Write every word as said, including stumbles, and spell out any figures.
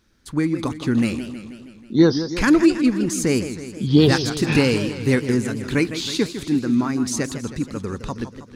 It's where you got your name. Yes. Can we even say yes. that today there is a great shift in the mindset of the people of the Republic